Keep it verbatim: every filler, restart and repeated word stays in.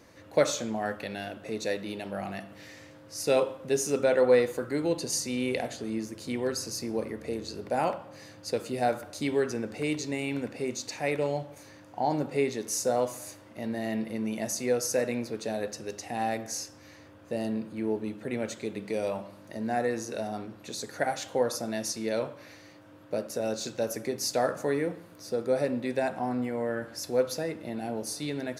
question mark and a page I D number on it. So this is a better way for Google to see, actually use the keywords to see what your page is about. So if you have keywords in the page name, the page title, on the page itself, and then in the S E O settings, which add it to the tags, then you will be pretty much good to go. And that is um, just a crash course on S E O, but uh, that's a good start for you. So go ahead and do that on your website, and I will see you in the next